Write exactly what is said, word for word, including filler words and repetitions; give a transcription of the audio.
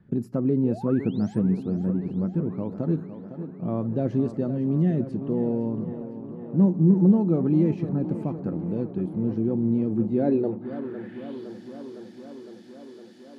представление своих отношений к своим родителям, во-первых. А во-вторых, даже если оно и меняется, то ну, много влияющих на это факторов. Да? То есть мы живем не в идеальном